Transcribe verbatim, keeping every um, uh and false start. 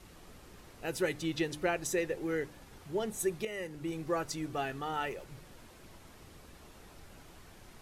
That's right, D-Gens. Proud to say that we're once again being brought to you by my